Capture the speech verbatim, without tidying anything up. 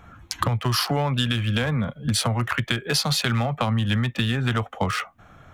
Quant aux Chouans d'Ille-et-Vilaine, ils sont recrutés essentiellement parmi les métayers et leurs proches.